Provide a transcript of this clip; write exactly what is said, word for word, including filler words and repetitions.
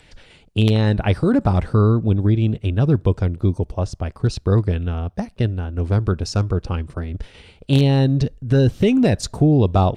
And I heard about her when reading another book on Google Plus by Chris Brogan uh, back in uh, November, December timeframe. And the thing that's cool about